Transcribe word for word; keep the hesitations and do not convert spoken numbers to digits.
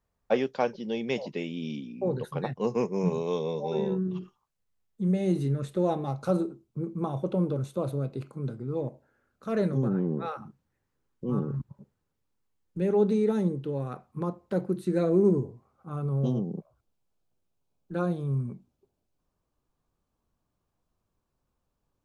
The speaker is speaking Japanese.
あいう感じのイメージでいいのかな。そうですね。うんうんうん、そううんうんうん。いうイメージの人は、まあ、数、まあ、ほとんどの人はそうやって弾くんだけど、彼の場合うんは、うん。あのメロディーラインとは全く違うあのうん。ライン